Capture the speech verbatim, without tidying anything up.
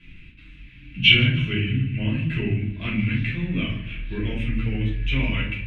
Jacqueline, Michael, and Nicola were often called Jack